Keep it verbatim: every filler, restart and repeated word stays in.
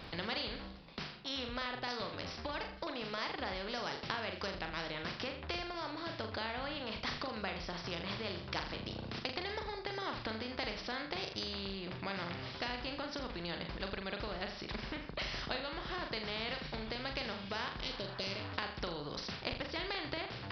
Ana Marín y Marta Gómez por Unimar Radio Global. A ver, cuéntame, Adriana, ¿qué tema vamos a tocar hoy en estas conversaciones del cafetín? Hoy tenemos un tema bastante interesante y, bueno, cada quien con sus opiniones, lo primero que voy a decir. Hoy vamos a tener un tema que nos va a tocar a todos, especialmente